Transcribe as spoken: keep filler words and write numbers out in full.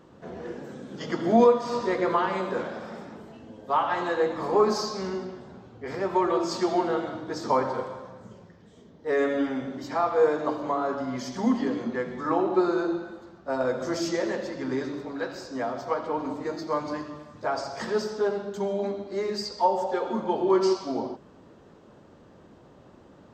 Die Geburt der Gemeinde war eine der größten Revolutionen bis heute. Ähm, ich habe nochmal die Studien der Global äh, Christianity gelesen vom letzten Jahr, zweitausendvierundzwanzig. Das Christentum ist auf der Überholspur.